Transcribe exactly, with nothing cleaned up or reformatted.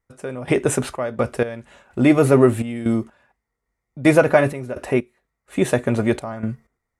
button or hit the subscribe button, leave us a review. These are the kind of things that take a few seconds of your time